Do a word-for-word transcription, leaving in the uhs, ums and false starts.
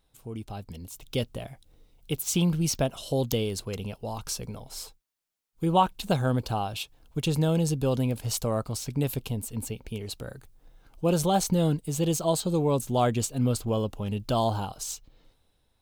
forty-five minutes to get there. It seemed we spent whole days waiting at walk signals. We walked to the Hermitage, which is known as a building of historical significance in Saint Petersburg. What is less known is that it is also the world's largest and most well-appointed dollhouse.